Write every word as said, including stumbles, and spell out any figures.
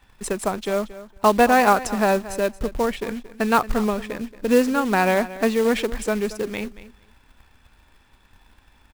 said Sancho. I'll bet I ought to have said proportion, and not promotion, but it is no matter, as your worship has understood me.